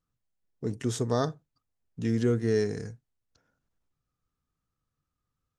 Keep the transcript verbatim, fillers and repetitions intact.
o incluso más. Yo creo que